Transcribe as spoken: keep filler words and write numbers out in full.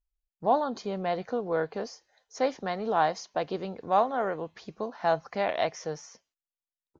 Volunteer medical workers save many lives by giving vulnerable people healthcare access.